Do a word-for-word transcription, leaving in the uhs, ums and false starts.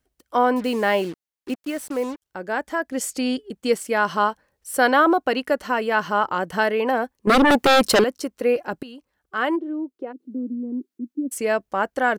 on the नाइल् इत्यस्मिन् Agatha Christie इत्यस्याः सनामपरिकथायाः आधारेण निर्मिते चलच्चित्रे अपि आण्ड्रू क्याचडोरियन् इत्यस्य पात्रार्थं